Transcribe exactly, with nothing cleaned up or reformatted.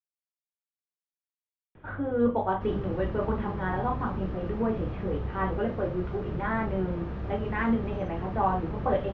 คือปกติหนูเป็นคนทำงานแล้วต้องฟังเพลงไปด้วยเฉยๆค่ะหนูก็เลยเปิด ยูทูบ อีกหน้าหนึ่งแล้วอีกหน้าหนึ่งเนี่ยเห็นไหมคะจอหนูก็เปิดเอง